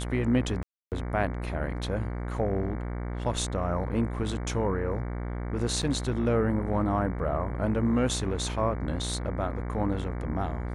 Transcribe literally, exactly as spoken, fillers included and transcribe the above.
be admitted as bad character, cold, hostile, inquisitorial, with a sinister lowering of one eyebrow and a merciless hardness about the corners of the mouth.